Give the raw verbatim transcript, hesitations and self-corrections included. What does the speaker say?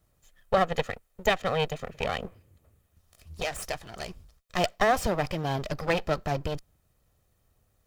will have a different, definitely a different feeling. Yes, definitely. I also recommend a great book by B.